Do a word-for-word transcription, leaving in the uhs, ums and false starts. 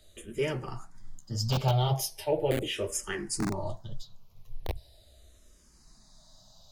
Werbach des Dekanats Tauberbischofsheim zugeordnet.